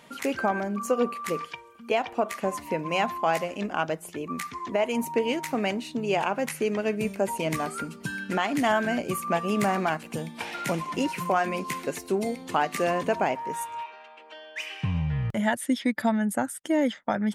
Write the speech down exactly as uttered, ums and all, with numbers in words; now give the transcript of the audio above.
Willkommen zu Rückblick, der Podcast für mehr Freude im Arbeitsleben. Werde inspiriert von Menschen, die ihr Arbeitsleben Revue passieren lassen. Mein Name ist Marie May-Magdl und ich freue mich, dass du heute dabei bist. Herzlich willkommen, Saskia. Ich freue mich,